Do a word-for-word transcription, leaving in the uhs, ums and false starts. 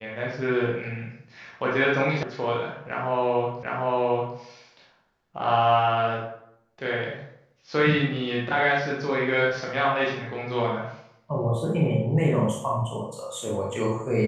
但是嗯，我觉得总体是不错的。然后然后啊、对，所以你大概是做一个什么样类型的工作呢？呃，我是一名内容创作者，所以我就会